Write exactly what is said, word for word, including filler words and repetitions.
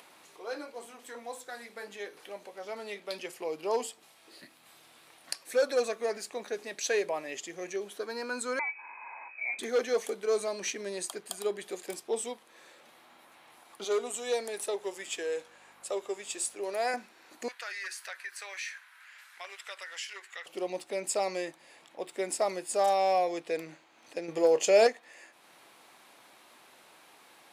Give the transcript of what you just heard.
Kolejną konstrukcją mostka, niech będzie, którą pokażemy, niech będzie Floyd Rose. Floyd Rose akurat jest konkretnie przejebany, jeśli chodzi o ustawienie menzury. Jeśli chodzi o Floyd Rose'a, musimy niestety zrobić to w ten sposób, że luzujemy całkowicie, całkowicie strunę. Tutaj jest takie coś, malutka taka śrubka, którą odkręcamy, odkręcamy cały ten, ten bloczek.